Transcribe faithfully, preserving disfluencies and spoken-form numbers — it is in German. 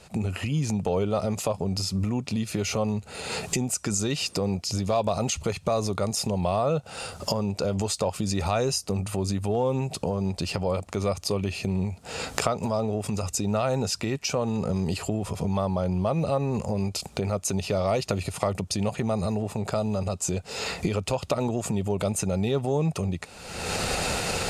eine Riesenbeule einfach und das Blut lief ihr schon ins Gesicht und sie war aber ansprechbar, so ganz normal und er wusste auch, wie sie heißt und wo sie wohnt und ich habe gesagt, soll ich einen Krankenwagen rufen? Sagt sie, nein, es geht schon, ich rufe mal meinen Mann an und den hat sie nicht erreicht. Da habe ich gefragt, ob sie noch jemanden anrufen kann, dann hat sie ihre Tochter angerufen, die wohl ganz in der Nähe wohnt und die